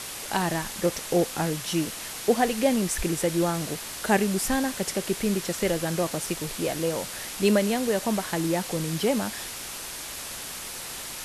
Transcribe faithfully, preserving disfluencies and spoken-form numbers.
r dot org. Uhali gani msikilizaji wangu? Karibu sana katika kipindi cha Sera za Ndoa kwa siku hii ya leo. Ni imani yangu ya kwamba hali yako ni njema